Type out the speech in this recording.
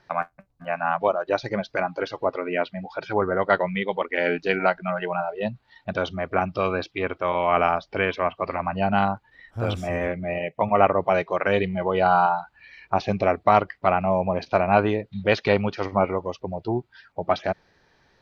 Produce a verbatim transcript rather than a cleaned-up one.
mañana, bueno, ya sé que me esperan tres o cuatro días. Mi mujer se vuelve loca conmigo porque el jet lag no lo llevo nada bien. Entonces me planto, despierto a las tres o a las cuatro de la mañana. Entonces ah, sí. me, me pongo la ropa de correr y me voy a, a Central Park para no molestar a nadie. Ves que hay muchos más locos como tú o paseando